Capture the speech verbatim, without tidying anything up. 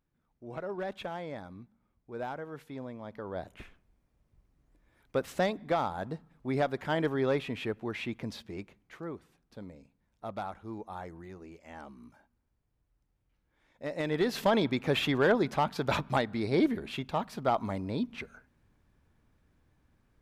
What a wretch I am, without ever feeling like a wretch. But thank God we have the kind of relationship where she can speak truth to me about who I really am. And, and it is funny because she rarely talks about my behavior. She talks about my nature.